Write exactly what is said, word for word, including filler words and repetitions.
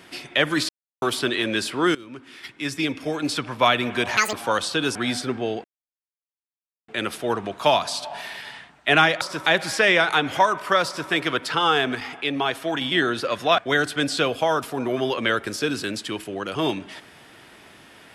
every person in this room is the importance of providing good housing for our citizens, reasonable and affordable cost. And I, I have to say, I'm hard-pressed to think of a time in my forty years of life where it's been so hard for normal American citizens to afford a home.